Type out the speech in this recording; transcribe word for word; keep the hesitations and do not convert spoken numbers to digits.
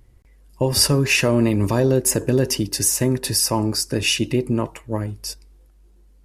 Also shown is Violet's ability to sing to songs that she did not write.